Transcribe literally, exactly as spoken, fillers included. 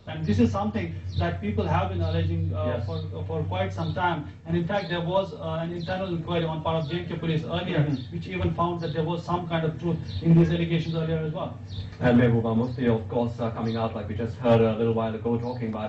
And this is something that people have been alleging uh, yes. for for quite some time. And in fact, there was uh, an internal inquiry on part of J and K police earlier, mm-hmm. which even found that there was some kind of truth in these allegations earlier as well. And Mehbooba Mufti, of course, uh, coming out like we just heard a little while ago, talking about